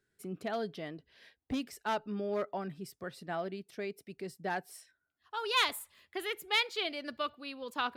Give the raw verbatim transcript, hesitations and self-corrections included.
intelligent picks up more on his personality traits because that's oh yes because it's mentioned in the book we will talk